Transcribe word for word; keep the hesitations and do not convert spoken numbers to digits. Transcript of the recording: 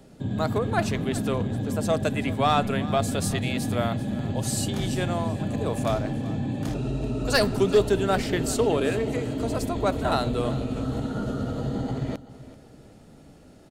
Ma come mai c'è questo, questa sorta di riquadro in basso a sinistra? Ossigeno? Ma che devo fare? Cos'è, un condotto di un ascensore? Che cosa sto guardando?